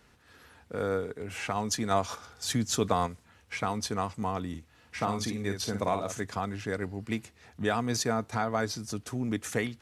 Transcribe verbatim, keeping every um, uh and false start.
Äh, schauen Sie nach Südsudan, schauen Sie nach Mali, schauen Sie in die Zentralafrikanische Republik. Wir haben es ja teilweise zu tun mit Failed